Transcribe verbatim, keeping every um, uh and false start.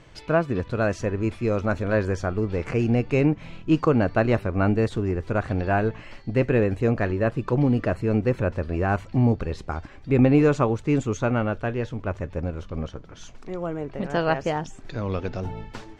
directora de Servicios Nacionales de Salud de Heineken, y con Natalia Fernández, subdirectora general de Prevención, Calidad y Comunicación de Fraternidad Muprespa. Bienvenidos, Agustín, Susana, Natalia, es un placer teneros con nosotros. Igualmente. Muchas gracias. gracias. Hola, ¿qué tal?